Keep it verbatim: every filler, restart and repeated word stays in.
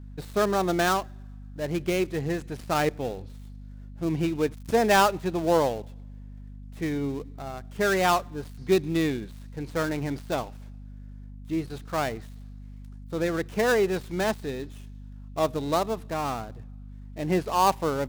the Sermon on the Mount that he gave to his disciples, whom he would send out into the world to uh, carry out this good news concerning himself, Jesus Christ. So they were to carry this message of the love of God and his offer of